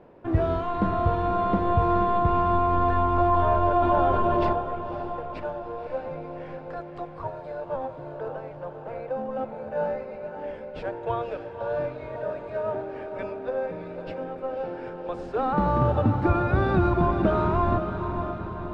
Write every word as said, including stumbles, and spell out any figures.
Trải qua ngần ấy nỗi nhớ, ngần ấy trở về mà sao vẫn cứ